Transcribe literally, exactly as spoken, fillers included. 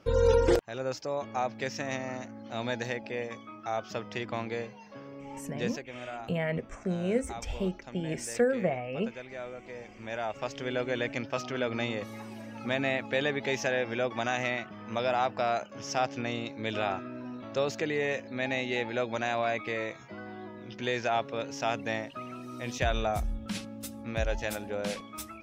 Hello दोस्तों, आप कैसे हैं? उम्मीद है कि आप सब ठीक होंगे। जैसे कि मेरा and please take the survey. पता चल गया होगा कि मेरा फर्स्ट व्लॉग है, लेकिन फर्स्ट व्लॉग नहीं है। मैंने पहले भी कई सारे व्लॉग बनाए हैं, मगर आपका साथ नहीं मिल रहा, तो उसके लिए मैंने ये व्लॉग बनाया हुआ है कि प्लीज़ आप साथ दें। इंशाअल्लाह मेरा चैनल जो है